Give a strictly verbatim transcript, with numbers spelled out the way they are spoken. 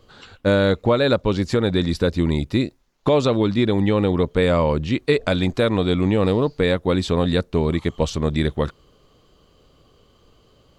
Uh, qual è la posizione degli Stati Uniti? Cosa vuol dire Unione Europea oggi? E all'interno dell'Unione Europea quali sono gli attori che possono dire qualcosa?